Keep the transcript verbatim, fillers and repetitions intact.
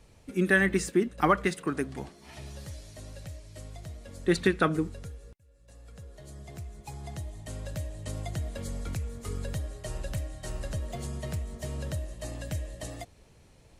Internet speed আবার test করে দেখব। টেস্টে চাপ দেব।